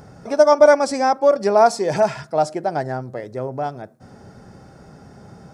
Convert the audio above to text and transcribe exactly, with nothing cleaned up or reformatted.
Kita compare sama Singapura, jelas ya kelas kita nggak nyampe, jauh banget.